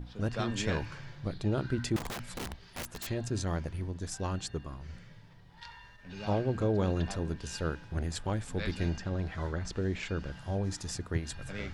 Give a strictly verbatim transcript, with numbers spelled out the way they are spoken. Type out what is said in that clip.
Let him choke, but do not be too hopeful, as the chances are that he will dislodge the bone. All will go well until the dessert, when his wife will begin telling how raspberry sherbet always disagrees with her.